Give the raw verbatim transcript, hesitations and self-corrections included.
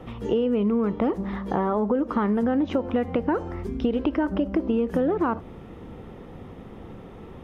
ඒ වෙනුවට ඔයගොල්ලෝ කන්න ගන්න චොක්ලට් එකක් කිරි ටිකක් එක්ක දිය කළ